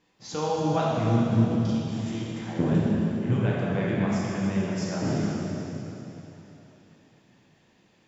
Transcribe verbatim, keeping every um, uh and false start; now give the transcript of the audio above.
So what do you do to keep fit, Kaiwen? You look like a very muscular man yourself.